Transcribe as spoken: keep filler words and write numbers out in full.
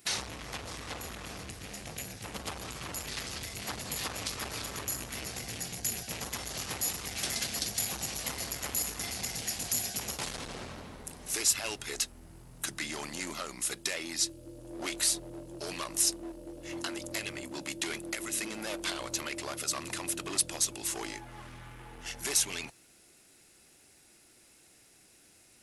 This hell pit could be your new home for days, weeks, or months. And the enemy will be doing everything in their power to make life as uncomfortable as possible for you. This will include